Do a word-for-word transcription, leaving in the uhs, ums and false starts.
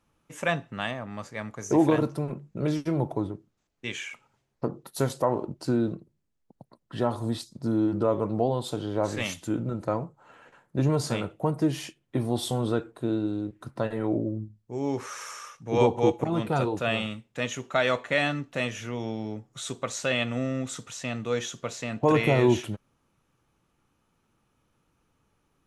diferente, não é? É uma, é uma coisa Eu agora, diferente. tu- mas diz-me uma coisa, Diz. tu disseste tal- te- que já reviste de Dragon Ball, ou seja, já viste Sim, tudo, então, diz-me uma cena, sim. quantas evoluções é que, que tem o, Uf, o boa, Goku? boa Qual é que é a pergunta. última? Tem, tens o Kaioken, tens o Super Saiyan um, Super Saiyan dois, Super Saiyan Qual é que é a três. última?